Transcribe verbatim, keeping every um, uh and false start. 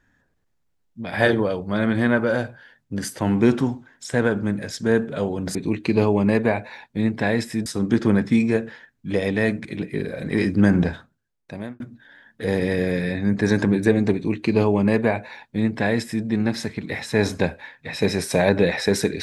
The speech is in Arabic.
بقى حلو أوي. ما أنا من هنا بقى نستنبطه سبب من أسباب، أو الناس بتقول كده هو نابع من أنت عايز تستنبطه نتيجة لعلاج ال- يعني الإدمان ده. تمام. آه إن أنت زي أنت زي ما أنت بتقول كده هو نابع من أنت عايز تدي لنفسك الإحساس ده، إحساس السعادة، إحساس